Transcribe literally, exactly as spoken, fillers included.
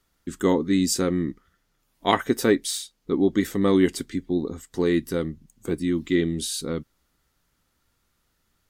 You've got these um, archetypes that will be familiar to people that have played um, video games. Uh,